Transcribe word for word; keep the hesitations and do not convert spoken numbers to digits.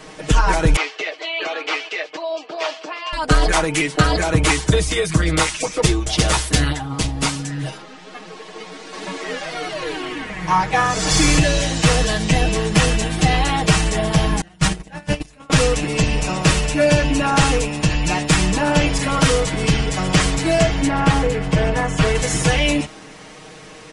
Gotta get, get, gotta get, get, boom, boom, pow. Gotta get, gotta get. This year's remix with the future sound. I got a feeling that I never really had it. Tonight's gonna be a good night. Like tonight's gonna be a good night. And I say the same.